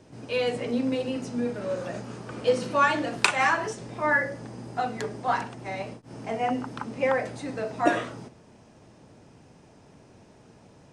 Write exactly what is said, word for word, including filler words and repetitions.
is, and you may need to move it a little bit, is find the fattest part of your butt, okay? And then compare it to the part